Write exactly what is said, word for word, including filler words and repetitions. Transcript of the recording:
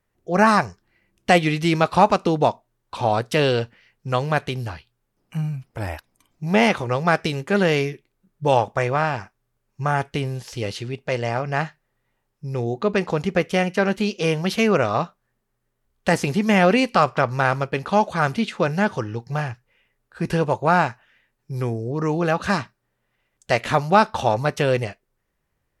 ร่างแต่อยู่ดีๆมาเคาะประตูบอกขอเจอน้องมาร์ตินหน่อยอืมแปลกแม่ของน้องมาร์ตินก็เลยบอกไปว่ามาร์ตินเสียชีวิตไปแล้วนะหนูก็เป็นคนที่ไปแจ้งเจ้าหน้าที่เองไม่ใช่เหรอแต่สิ่งที่แมรี่ตอบกลับมามันเป็นข้อความที่ชวนหน้าขนลุกมากคือเธอบอกว่าหนูรู้แล้วค่ะแต่คำว่าขอมาเจอเนี่ย